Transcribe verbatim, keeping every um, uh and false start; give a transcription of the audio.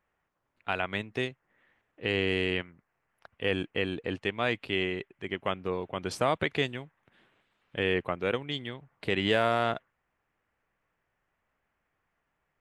a la mente eh, el, el, el tema de que, de que cuando, cuando estaba pequeño, eh, cuando era un niño, quería